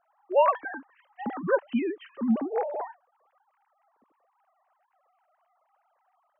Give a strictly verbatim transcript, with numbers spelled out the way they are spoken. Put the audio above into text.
water and a refuge from the war.